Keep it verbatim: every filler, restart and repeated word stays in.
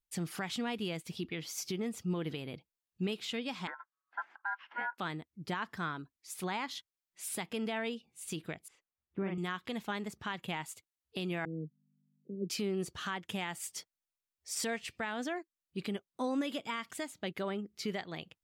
some fresh new ideas to keep your students motivated. Make sure you head fun.com slash secondary secrets. You're not going to find this podcast in your iTunes podcast search browser. You can only get access by going to that link.